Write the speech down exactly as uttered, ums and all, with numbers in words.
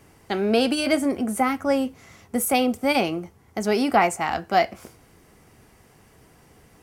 Now, maybe it isn't exactly the same thing as what you guys have, but